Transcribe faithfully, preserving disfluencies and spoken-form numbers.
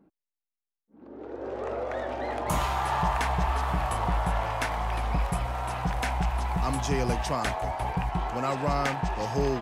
I'm Jay Electronica. When I rhyme, the whole